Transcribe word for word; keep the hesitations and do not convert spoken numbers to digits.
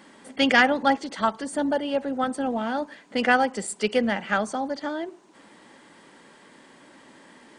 Think I don't like to talk to somebody every once in a while? Think I like to stick in that house all the time?